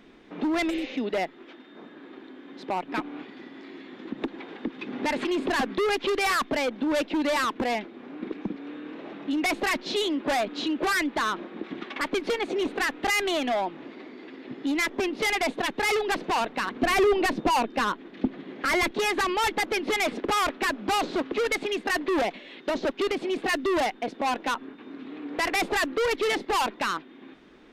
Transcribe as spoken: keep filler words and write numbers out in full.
due me li chiude, sporca, per sinistra due chiude apre, due chiude apre, in destra cinque, cinquanta, attenzione sinistra tre meno, in attenzione destra tre lunga sporca, tre lunga sporca, alla chiesa molta attenzione, sporca, dosso chiude sinistra due, dosso chiude sinistra due e sporca, per destra due chiude sporca,